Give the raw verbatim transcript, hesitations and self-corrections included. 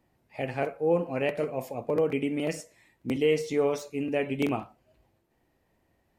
had her own oracle of Apollo Didymeus Milesios in the Didyma.